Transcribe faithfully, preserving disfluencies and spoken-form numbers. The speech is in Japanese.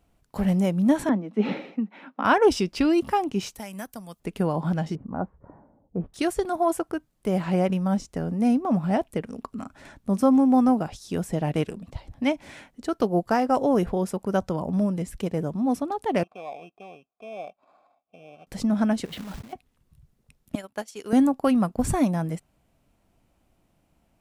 これね、皆さんにぜひある種注意喚起したいなと思って今日はお話しします。引き寄せの法則って流行りましたよね。今も流行ってるのかな。望むものが引き寄せられるみたいなね。ちょっと誤解が多い法則だとは思うんですけれども、そのあたりは今日は置いておいて、えー、私の話をしますね。え私、上の子今ごさいなんです。